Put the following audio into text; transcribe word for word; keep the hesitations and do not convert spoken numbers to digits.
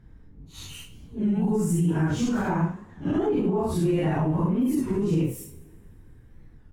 Ngozi and Chuka no dey work together on community projects.